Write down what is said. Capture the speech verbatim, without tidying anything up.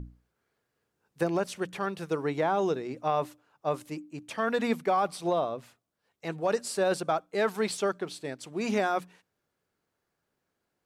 then let's return to the reality of, of the eternity of God's love and what it says about every circumstance. We have